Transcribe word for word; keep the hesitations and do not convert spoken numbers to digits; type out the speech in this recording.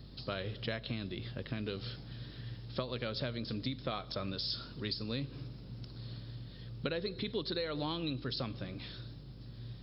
by Jack Handey. I kind of felt like I was having some deep thoughts on this recently. But I think people today are longing for something.